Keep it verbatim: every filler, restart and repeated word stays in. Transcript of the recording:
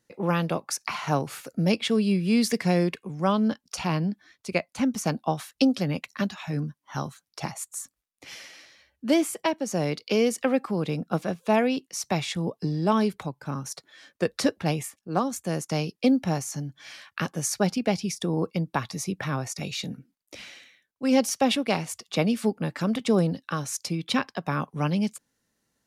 Randox Health. Make sure you use the code run ten to get ten percent off in-clinic and home health tests. This episode is a recording of a very special live podcast that took place last Thursday in person at the Sweaty Betty store in Battersea Power Station. We had special guest Jenny Faulkner come to join us to chat about running a